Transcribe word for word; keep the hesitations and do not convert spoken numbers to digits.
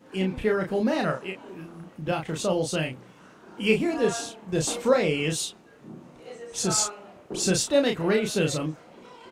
empirical manner. It, Doctor Sowell saying, you hear this, this phrase, sy- systemic racism,